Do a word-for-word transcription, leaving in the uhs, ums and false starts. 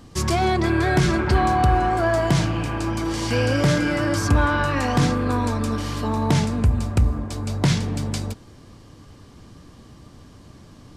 Standing in the doorway, feel you smiling on the phone.